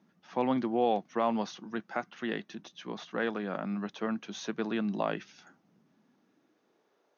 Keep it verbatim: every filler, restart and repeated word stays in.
Following the war, Brown was repatriated to Australia and returned to civilian life.